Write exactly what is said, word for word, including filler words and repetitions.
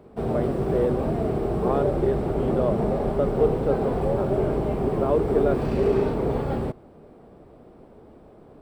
ପାଇଁଟେନ୍ ଆର୍ଏସ୍ପିର ସର୍ବୋଚ୍ଚ ସଂସ୍ଥା ରାଉରକେଲା